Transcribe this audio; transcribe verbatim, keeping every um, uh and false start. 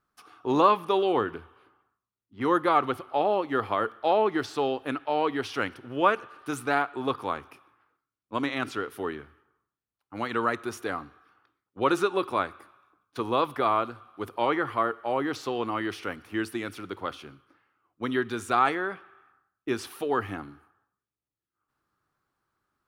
Love the Lord, your God, with all your heart, all your soul, and all your strength. What does that look like? Let me answer it for you. I want you to write this down. What does it look like to love God with all your heart, all your soul, and all your strength? Here's the answer to the question. When your desire is for him.